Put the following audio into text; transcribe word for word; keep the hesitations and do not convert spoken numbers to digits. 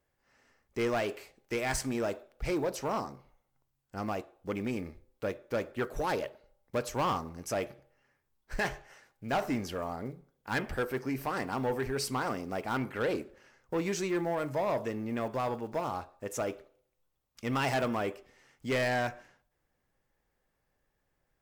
they like, they ask me like, hey, what's wrong? And I'm like, what do you mean? Like, like you're quiet. What's wrong? It's like, nothing's wrong. I'm perfectly fine. I'm over here smiling. Like, I'm great. Well, usually you're more involved and, you know, blah, blah, blah, blah. It's like, in my head, I'm like, yeah,